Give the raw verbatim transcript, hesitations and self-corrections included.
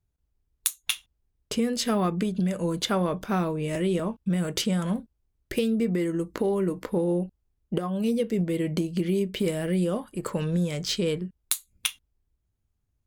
Tyen cawa abic me o cawa apar wiye aryo me otyeno, piny bedo lupo lupo, dok ng'ece bedo digri pyera aryo i kom mia acel.